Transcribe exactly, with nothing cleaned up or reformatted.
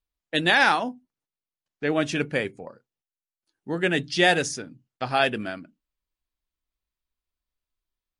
And now they want you to pay for it. We're going to jettison the Hyde Amendment.